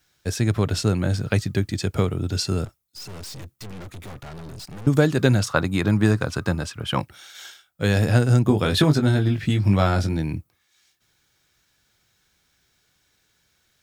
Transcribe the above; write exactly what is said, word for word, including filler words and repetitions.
Jeg er sikker på, at der sidder en masse rigtig dygtige terapeuter ude, der sidder, sidder og siger, at de vil nok have gjort det anderledes. Nu valgte jeg den her strategi, og den virker altså i den her situation. Og jeg havde, havde en god relation til den her lille pige. Hun var sådan en